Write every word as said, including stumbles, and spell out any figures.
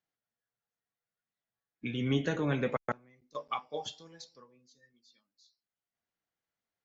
Limita con el departamento Apóstoles, provincia de Misiones.